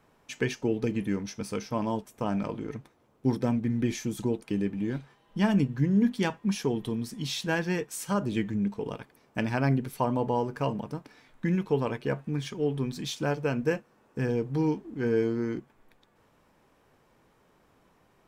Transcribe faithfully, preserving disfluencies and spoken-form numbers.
üç beş golda gidiyormuş. Mesela şu an altı tane alıyorum. Buradan bin beş yüz gold gelebiliyor. Yani günlük yapmış olduğunuz işlere sadece günlük olarak, yani herhangi bir farma bağlı kalmadan günlük olarak yapmış olduğunuz işlerden de e, bu e,